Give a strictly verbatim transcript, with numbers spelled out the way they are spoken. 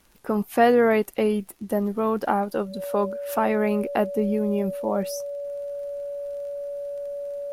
Confederate aid then rode out of the fog, firing at the Union force.